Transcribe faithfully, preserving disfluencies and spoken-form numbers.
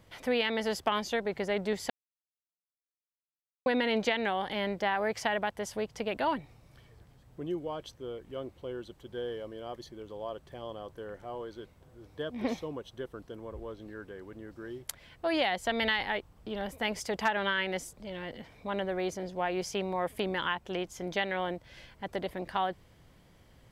three M is a sponsor because they do so women in general, and uh, we're excited about this week to get going. When you watch the young players of today, I mean, obviously there's a lot of talent out there. How is it? The depth is so much different than what it was in your day. Wouldn't you agree? Oh yes. I mean, I, I you know, thanks to Title nine is you know one of the reasons why you see more female athletes in general and at the different college